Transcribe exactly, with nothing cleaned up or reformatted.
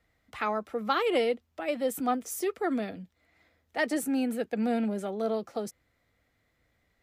power provided by this month's supermoon. That just means that the moon was a little close.